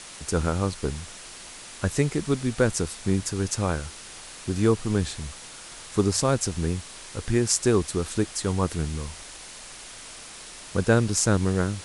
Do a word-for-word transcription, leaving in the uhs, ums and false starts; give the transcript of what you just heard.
to her husband, "I think it would be better for me to retire, with your permission, for the sight of me appears still to afflict your mother-in-law." Madame de Saint-Méran